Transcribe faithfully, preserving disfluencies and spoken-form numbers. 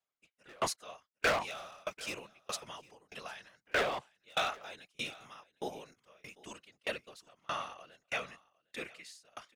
Koska, ja kirundi, koska mä oon burundilainen. Joo. Ja ainakin mä puhun toi turkin kieli, koska mä olen käynyt Tyrkissä